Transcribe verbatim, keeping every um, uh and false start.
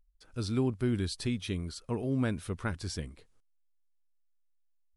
as Lord Buddha's teachings are all meant for practicing.